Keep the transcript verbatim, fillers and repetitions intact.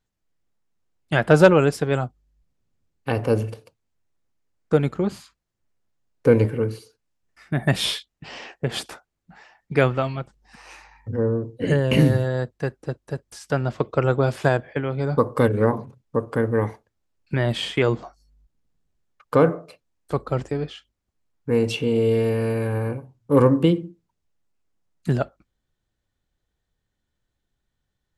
اعتزل ولا لسه بيلعب؟ اعتزل. توني كروس. توني كروس. ماشي. قشطة. جامدة عامة. أه... تت تت تت. استنى افكر لك بقى في لاعب حلو كده. فكر براحتك، فكر براحتك. ماشي يلا. فكرت. فكرت يا باشا. ماشي. آه، أوروبي. لا.